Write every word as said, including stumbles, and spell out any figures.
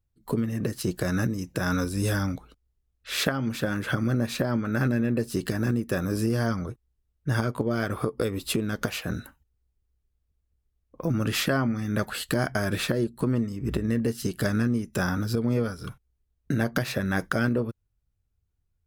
ikumi n'edakiika ana n'itaano z'eihangwe. Shaaha mushanju hamwe na shaaha munaana n'edakiika ana n'itaano z'eihangwe nihakuba hariho ebicu n'akashana. Omuri shaaha mwenda kuhika ahari shaaha ikumi n'ibiri n'edakiika ana n'itaano z'omwebazyo n'akashana kandi